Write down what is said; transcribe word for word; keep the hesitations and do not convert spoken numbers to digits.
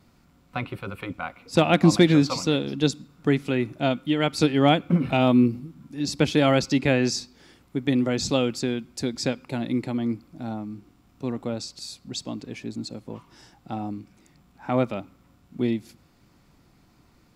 Thank you for the feedback. So I can I'll speak to sure this just, uh, just briefly. Uh, you're absolutely right. Um, especially our S D Ks, we've been very slow to, to accept kind of incoming um, pull requests, respond to issues, and so forth. Um, however, we've